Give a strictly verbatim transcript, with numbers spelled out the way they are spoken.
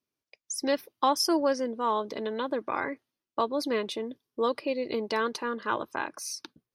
Smith also was involved in another bar, Bubbles Mansion, located in downtown Halifax.